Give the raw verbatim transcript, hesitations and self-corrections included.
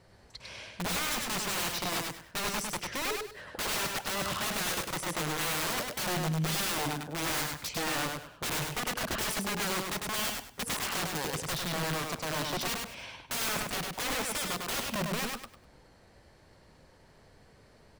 The other consideration is, well, is this true? Or whether this is a lie, and then react to, well, I think the person is really good to me. This is healthy, especially in a romantic relationship. And as I always say, look, I can work